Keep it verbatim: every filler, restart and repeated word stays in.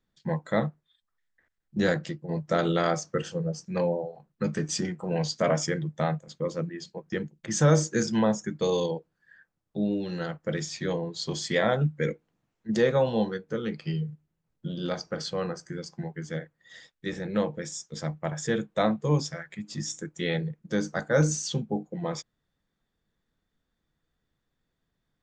como acá, ya que como tal las personas no, no te exigen como estar haciendo tantas cosas al mismo tiempo. Quizás es más que todo una presión social, pero llega un momento en el que las personas quizás como que se dicen, no, pues, o sea, para hacer tanto, o sea, ¿qué chiste tiene? Entonces, acá es un poco más